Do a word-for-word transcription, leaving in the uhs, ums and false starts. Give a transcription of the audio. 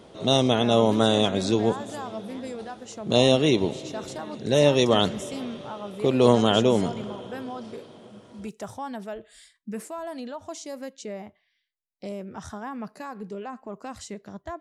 מה מعنى ומה יעזוב? ما يغيب لا يغيب عنه كله معلوم. עם הרבה מאוד ביטחון, אבל בפועל אני לא חושבת שאחרי המכה הגדולה כל כך שקרתה